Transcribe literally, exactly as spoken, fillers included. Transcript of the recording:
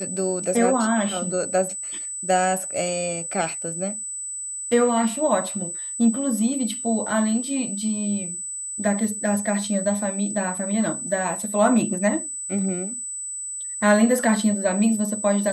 do, das Eu notinhas, não, acho. do- das, das é, cartas, né? Eu acho ótimo. Inclusive, tipo, além de, de da ques- das cartinhas da família, da família não, da, você falou amigos, né? Uhum. Além das cartinhas dos amigos, você pode dar